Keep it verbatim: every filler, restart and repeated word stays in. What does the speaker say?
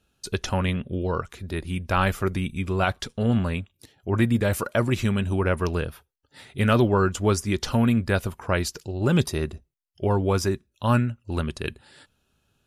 atoning work? Did he die for the elect only, or did he die for every human who would ever live? In other words, was the atoning death of Christ limited, or was it unlimited?